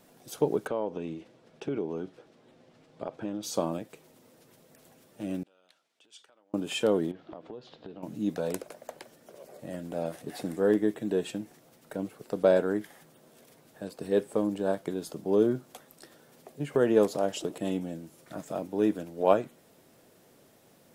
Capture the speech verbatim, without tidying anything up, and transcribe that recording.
It's what we call the Toodaloop by Panasonic, and uh, just kind of wanted to show you. I've listed it on eBay, and uh, it's in very good condition. Comes with the battery, has the headphone jack. It is the blue. These radios actually came in, I, th I believe, in white